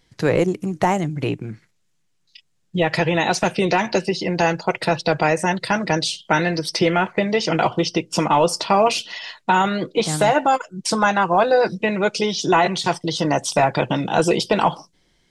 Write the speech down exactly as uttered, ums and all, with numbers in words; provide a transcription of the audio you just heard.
aktuell in deinem Leben? Ja, Karina, erstmal vielen Dank, dass ich in deinem Podcast dabei sein kann. Ganz spannendes Thema, finde ich, und auch wichtig zum Austausch. Ähm, ich Gerne. selber zu meiner Rolle bin wirklich leidenschaftliche Netzwerkerin. Also ich bin auch